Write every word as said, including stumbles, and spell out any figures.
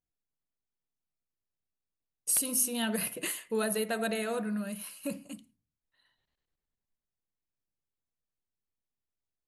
Sim, sim, agora, o azeite agora é ouro, não é?